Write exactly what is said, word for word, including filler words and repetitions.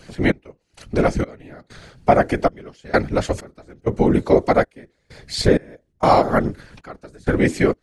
conocimiento de la ciudadanía, para que también lo sean las ofertas de empleo público, para que se hagan cartas de servicio